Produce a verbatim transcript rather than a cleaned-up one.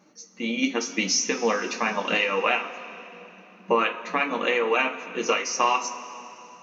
D has to be similar to triangle A O F. But triangle A O F is isosceles.